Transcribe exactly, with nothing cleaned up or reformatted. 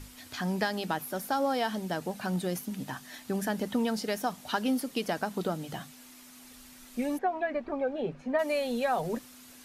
당당히 맞서 싸워야 한다고 강조했습니다. 용산 대통령실에서 곽인숙 기자가 보도합니다. 윤석열 대통령이 지난해에 이어